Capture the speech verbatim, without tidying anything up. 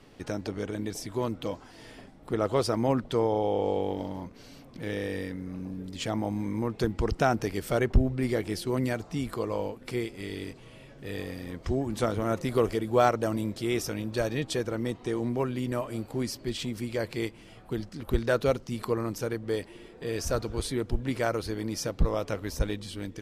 E tanto per rendersi conto, quella cosa molto, eh, diciamo, molto importante che fa Repubblica, che su ogni articolo che... Eh, Eh, pu, insomma, un articolo che riguarda un'inchiesta, un'indagine eccetera, mette un bollino in cui specifica che quel, quel dato articolo non sarebbe eh, stato possibile pubblicarlo se venisse approvata questa legge sulle